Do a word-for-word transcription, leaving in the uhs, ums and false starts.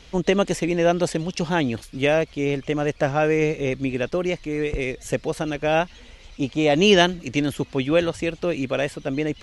Un tema que se viene dando hace muchos años, ya que es el tema de estas aves eh, migratorias que eh, se posan acá y que anidan y tienen sus polluelos, ¿cierto? Y para eso también hay